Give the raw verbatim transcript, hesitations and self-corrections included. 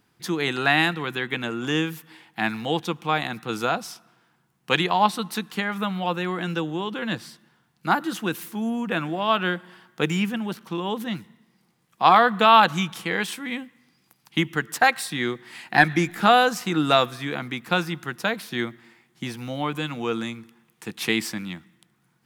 to a land where they're going to live and multiply and possess. But he also took care of them while they were in the wilderness, not just with food and water, but even with clothing. Our God, he cares for you. He protects you. And because he loves you and because he protects you, he's more than willing to chasten you.